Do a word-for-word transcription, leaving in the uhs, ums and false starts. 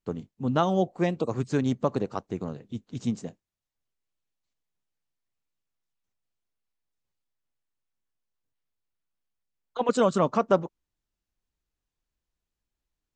当に。もう何億円とか普通に一泊で買っていくので、い一日で。あ、もちろん、もちろん、買ったぶ、